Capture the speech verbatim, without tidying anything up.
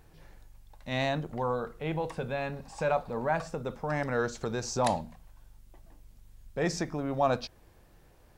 And we're able to then set up the rest of the parameters for this zone. Basically, we want to